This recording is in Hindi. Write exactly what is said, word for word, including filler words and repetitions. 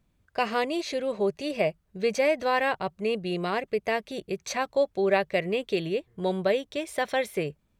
कहानी शुरू होती है विजय द्वारा अपने बीमार पिता की इच्छा को पूरा करने के लिए मुंबई के सफर से।